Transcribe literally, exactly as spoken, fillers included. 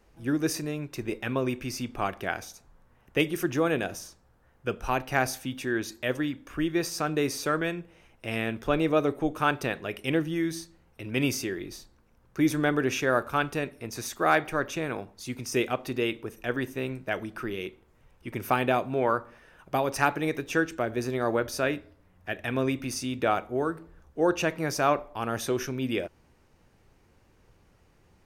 You're listening to the M L E P C podcast. Thank you for joining us. The podcast features every previous Sunday's sermon and plenty of other cool content like interviews and mini-series. Please remember to share our content and subscribe to our channel so you can stay up to date with everything that we create. You can find out more about what's happening at the church by visiting our website at M L E P C dot org or checking us out on our social media.